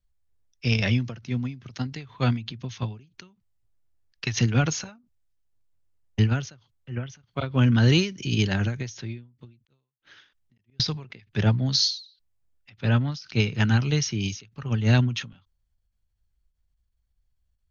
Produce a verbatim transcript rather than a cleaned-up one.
Eh, hay un partido muy importante, juega mi equipo favorito, que es el Barça. El Barça, el Barça juega con el Madrid y la verdad que estoy un poquito nervioso porque esperamos, esperamos que ganarles y si es por goleada mucho mejor.